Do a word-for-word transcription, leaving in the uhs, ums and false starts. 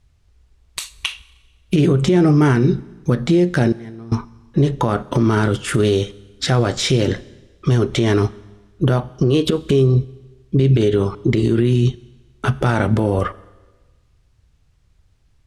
I otyeno man watye ka neno ni kot omaro cwer cawa acel me otyeno dok ngec piny bedo digri apar aboro.